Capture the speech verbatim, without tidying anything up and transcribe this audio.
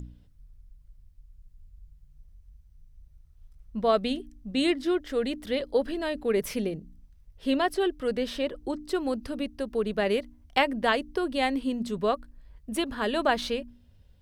ববি বিরজূর চরিত্রে অভিনয় করেছিলেন, হিমাচল প্রদেশের উচ্চ মধ্যবিত্ত পরিবারের এক দায়িত্বজ্ঞানহীন যুবক যে ভালোবাসে।